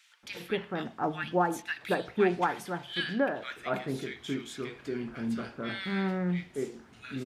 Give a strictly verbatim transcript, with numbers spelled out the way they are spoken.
different a white, like pure white dress would look. I think it suits your skin tone better. Mm. It